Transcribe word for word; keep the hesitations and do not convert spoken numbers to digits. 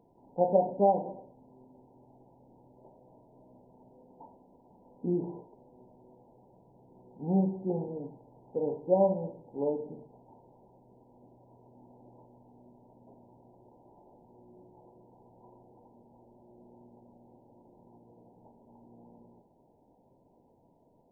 فتحتاج их низкими страстями плоти.